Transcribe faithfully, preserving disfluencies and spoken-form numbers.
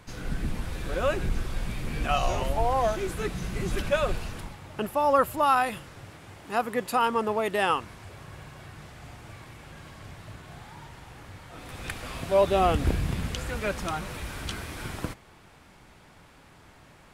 Really? No. So far. He's the, he's the coach. And fall or fly, have a good time on the way down. Well done. Still got time.